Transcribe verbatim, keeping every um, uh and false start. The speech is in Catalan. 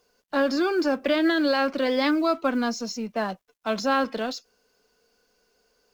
Els uns aprenen l'altra llengua per necessitat; els altres